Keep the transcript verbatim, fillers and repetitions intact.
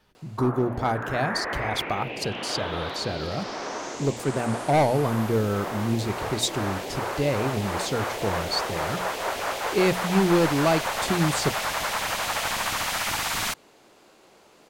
Google Podcasts, CastBox, et cetera, et cetera. Look for them all under Music History Today when you search for us there. If you would like to support